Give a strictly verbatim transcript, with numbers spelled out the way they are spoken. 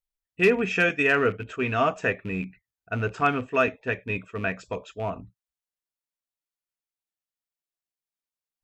Here we show the error between our technique and the time of flight technique from Xbox One.